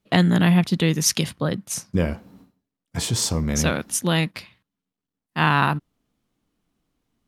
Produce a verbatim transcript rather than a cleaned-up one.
and then I have to do the skiff blades. Yeah. It's just so many. So it's like, um,